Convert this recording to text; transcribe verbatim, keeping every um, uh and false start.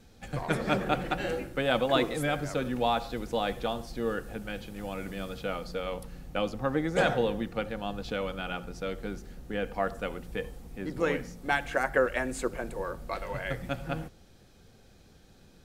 But yeah, but like in the episode you watched, it was like Jon Stewart had mentioned he wanted to be on the show, so that was a perfect example of we put him on the show in that episode because we had parts that would fit his voice. He played Matt Tracker and Serpentor, by the way.